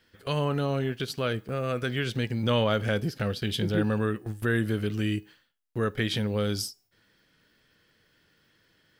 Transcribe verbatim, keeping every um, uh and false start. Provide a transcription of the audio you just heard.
oh no, you're just like, uh, that you're just making, no, I've had these conversations. I remember very vividly where a patient was,